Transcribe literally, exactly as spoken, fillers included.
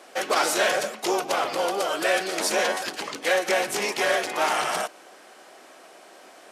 pàṣẹ kó bà mọ́ wọn lẹ́nu iṣẹ́ gẹ́gẹ́ tí kẹ́ gbà.